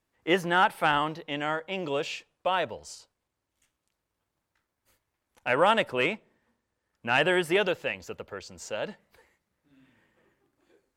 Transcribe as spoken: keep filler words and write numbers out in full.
is not found in our English Bibles. Ironically, neither is the other things that the person said.